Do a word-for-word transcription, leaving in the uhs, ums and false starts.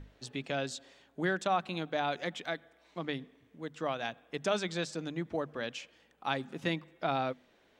is because we're talking about, I, let me withdraw that. It does exist in the Newport Bridge. I think uh,